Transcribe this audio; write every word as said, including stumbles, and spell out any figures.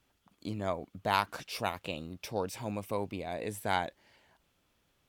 you know, backtracking towards homophobia is that